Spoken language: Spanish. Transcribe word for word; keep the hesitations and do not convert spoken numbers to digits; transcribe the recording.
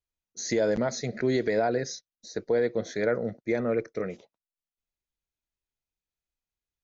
Si además incluye pedales, se puede considerar un piano electrónico.